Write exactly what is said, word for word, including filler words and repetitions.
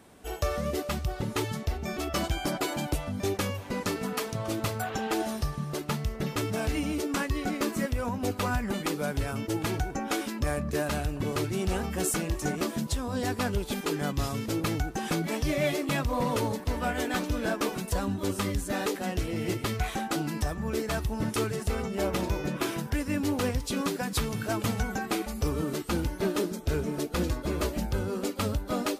Nali manyinze by'omukwano biba byangu naddala ng'olina kasente ky'oyagala okifuna mangu naye nyabo kuba lwe nakulaba okutambuziza kale ntambulira ku ntolezo nyabo rhythm wekyukakyukamu